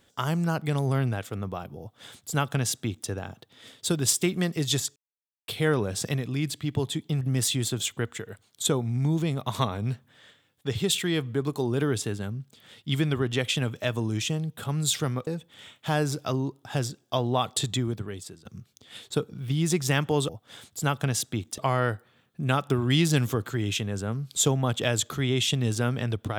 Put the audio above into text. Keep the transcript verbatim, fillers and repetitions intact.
I'm not going to learn that from the Bible. It's not going to speak to that. So the statement is just careless, and it leads people to misuse of Scripture. So moving on, the history of biblical lyricism, even the rejection of evolution, comes from has a, has a lot to do with racism. So these examples, it's not going to speak to, are not the reason for creationism so much as creationism and the